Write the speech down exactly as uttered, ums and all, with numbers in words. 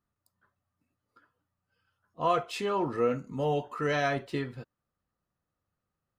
Are children more creative?